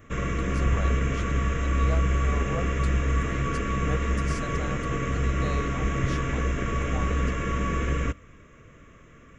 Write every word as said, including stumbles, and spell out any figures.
It was arranged, and the young girl wrote to agree to be ready to set out on any day on which she might be required.